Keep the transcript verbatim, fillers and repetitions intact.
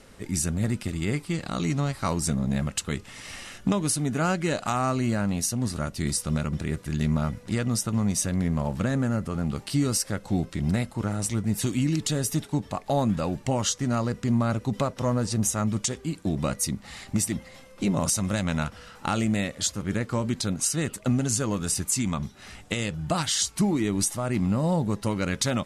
iz Amerike Rijeke, ali i Neuhausen u Njemačkoj. Mnogo su mi drage, ali ja nisam uzvratio istomerom prijateljima. Jednostavno nisam imao vremena da odem do kioska, kupim neku razglednicu ili čestitku, pa onda u pošti nalepim marku, pa pronađem sanduče i ubacim. Mislim, imao sam vremena, ali me, što bi rekao običan svet, mrzelo da se cimam. E, baš tu je u stvari mnogo toga rečeno.